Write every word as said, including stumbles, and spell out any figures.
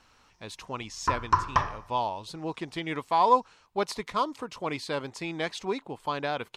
as twenty seventeen evolves. And we'll continue to follow what's to come for twenty seventeen. Next week, we'll find out if